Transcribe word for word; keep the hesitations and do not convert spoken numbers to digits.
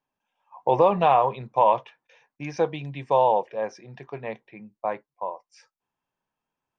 Although now, in part, these are being devolved as interconnecting bike paths.